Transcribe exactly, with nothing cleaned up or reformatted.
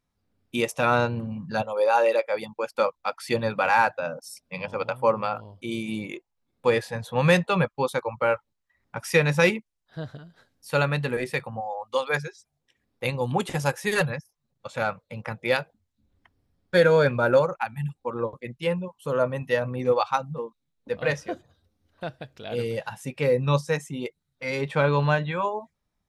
y estaban, la novedad era que habían puesto acciones baratas en esa plataforma Oh. y pues en su momento me puse a comprar acciones ahí, solamente lo hice como dos veces. Tengo muchas acciones, o sea, en cantidad, pero en valor, al menos por lo que entiendo, solamente han ido bajando de Oh, precio. claro. Eh, así que no sé si he hecho algo mal yo